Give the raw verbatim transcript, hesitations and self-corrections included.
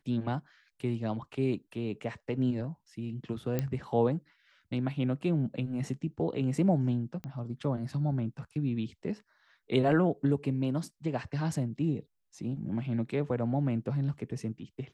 autoestima que digamos que, que, que has tenido, ¿sí? Incluso desde joven. Me imagino que en, en ese tipo, en ese momento, mejor dicho, en esos momentos que viviste, era lo, lo que menos llegaste a sentir, ¿sí? Me imagino que fueron momentos en los que te sentiste